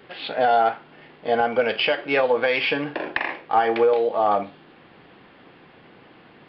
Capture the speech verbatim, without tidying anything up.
uh, and I'm going to check the elevation. I will um,